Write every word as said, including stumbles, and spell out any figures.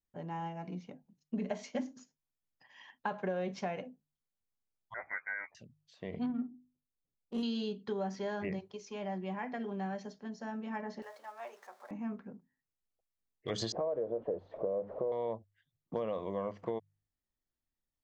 De nada, Galicia. Gracias. Aprovecharé. Sí, Ujú. ¿Y tú hacia dónde bien. quisieras viajar? ¿Alguna vez has pensado en viajar hacia Latinoamérica, por ejemplo? Pues he estado varias veces. Conozco, bueno, conozco